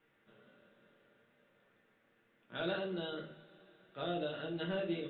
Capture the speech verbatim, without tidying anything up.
على أن قال أن هذه